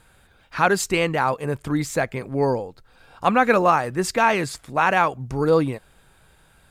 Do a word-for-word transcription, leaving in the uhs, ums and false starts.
how to stand out in a three-second world. I'm not going to lie. This guy is flat out brilliant.